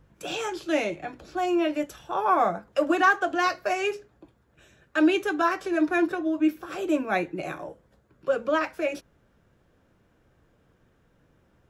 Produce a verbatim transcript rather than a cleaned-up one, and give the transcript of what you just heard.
dancing and playing a guitar. Without the blackface, Amitabh Bachchan and Prem Chopra will be fighting right now. But blackface